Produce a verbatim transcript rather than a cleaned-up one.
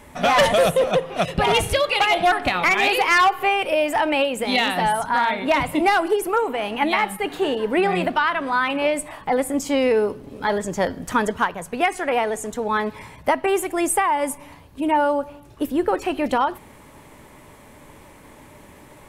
Yes. But he's still getting a workout, and right? And his outfit is amazing. Yes, so, um, right. Yes, no, he's moving, and yeah. that's the key. Really, right. the bottom line is, I listen to, I listen to tons of podcasts, but yesterday I listened to one that basically says, you know, if you go take your dog